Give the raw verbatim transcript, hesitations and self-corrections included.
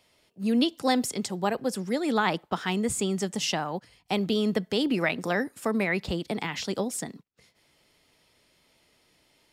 Unique glimpse into what it was really like behind the scenes of the show and being the baby wrangler for Mary-Kate and Ashley Olsen.